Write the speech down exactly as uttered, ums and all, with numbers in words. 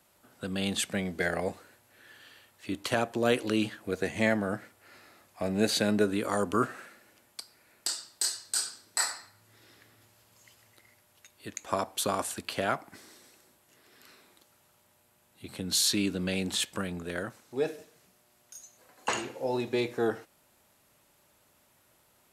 the mainspring barrel. If you tap lightly with a hammer on this end of the arbor, it pops off the cap. You can see the mainspring there. With the Ole Baker